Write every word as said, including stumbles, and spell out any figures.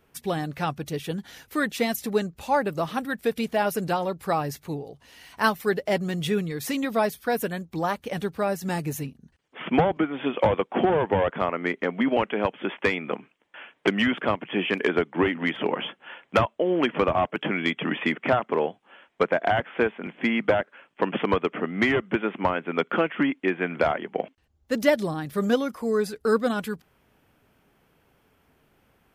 Plan competition for a chance to win part of the one hundred fifty thousand dollars prize pool. Alfred Edmond Junior, Senior Vice President, Black Enterprise Magazine. Small businesses are the core of our economy, and we want to help sustain them. The Muse competition is a great resource, not only for the opportunity to receive capital, but the access and feedback from some of the premier business minds in the country is invaluable. The deadline for MillerCoors Urban Entrepreneurs